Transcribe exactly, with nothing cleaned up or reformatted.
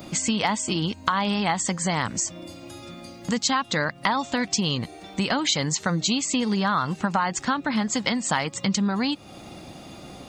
C S E, I A S exams. The chapter, L thirteen, The Oceans from G C Liang provides comprehensive insights into marine